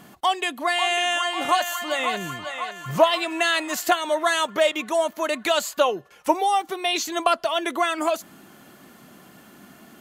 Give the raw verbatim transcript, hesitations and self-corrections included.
Underground Hustling, Volume nine this time around, baby, going for the gusto. For more information about the Underground Hustle